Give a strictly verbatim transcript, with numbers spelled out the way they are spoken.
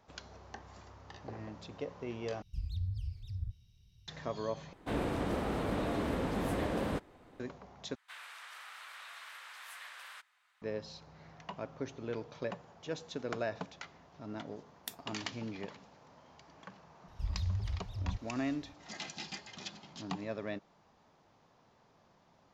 And to get the uh, cover off to, to this, I push the little clip just to the left and that will unhinge it. That's one end, and the other end